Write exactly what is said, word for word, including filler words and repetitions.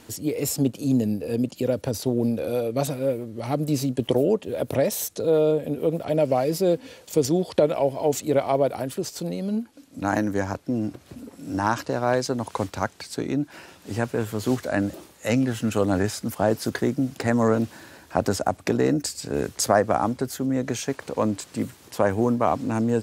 Wie ist mit Ihnen, äh, mit Ihrer Person? Äh, was, äh, haben die Sie bedroht, erpresst, äh, in irgendeiner Weise versucht, dann auch auf Ihre Arbeit Einfluss zu nehmen? Nein, wir hatten nach der Reise noch Kontakt zu ihnen. Ich habe ja versucht, einen englischen Journalisten freizukriegen. Cameron hat es abgelehnt, zwei Beamte zu mir geschickt und die zwei hohen Beamten haben mir